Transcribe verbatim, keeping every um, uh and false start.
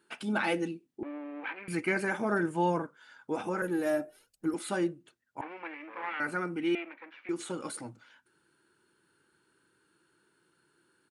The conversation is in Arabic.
تحكيم عادل وحاجات زي كده، زي حوار الفار وحوار ال- الاوفسايد عموما. يعني طبعا على زمن بيليه ما كانش فيه اوفسايد اصلا.